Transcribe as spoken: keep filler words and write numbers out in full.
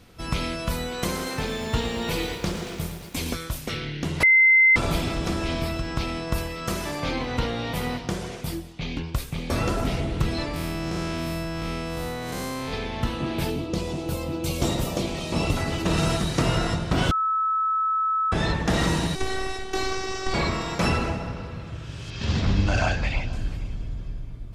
Merlin.